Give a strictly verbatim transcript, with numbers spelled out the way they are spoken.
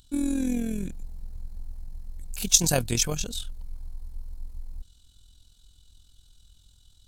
Kitchens have dishwashers.